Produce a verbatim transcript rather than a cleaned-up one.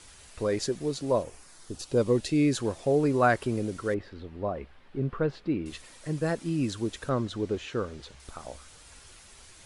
place it was low. Its devotees were wholly lacking in the graces of life, in prestige, and that ease which comes with assurance of power.